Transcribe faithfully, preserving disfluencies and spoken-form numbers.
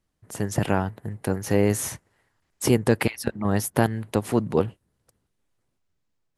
se encerraban. Entonces, siento que eso no es tanto fútbol.